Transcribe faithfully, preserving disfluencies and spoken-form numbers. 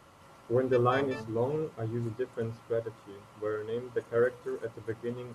When the line is long, I use a different strategy, where I name the character at the beginning